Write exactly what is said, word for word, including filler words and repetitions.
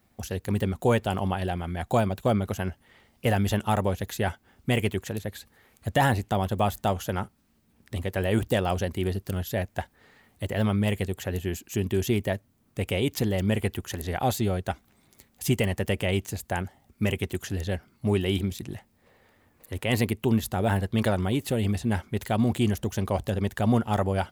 eli miten me koetaan oma elämämme ja koemme, koemmeko sen elämisen arvoiseksi ja merkitykselliseksi. Ja tähän sitten tavan se vastauksena, niin tälleen yhteenlauseen tiivistettynä olisi se, että, että elämän merkityksellisyys syntyy siitä, että tekee itselleen merkityksellisiä asioita siten, että tekee itsestään merkityksellisen muille ihmisille. Eli ensinnäkin tunnistaa vähän, että minkälainen mä itse olen ihmisenä, mitkä on mun kiinnostuksen kohteita, mitkä on mun arvoja,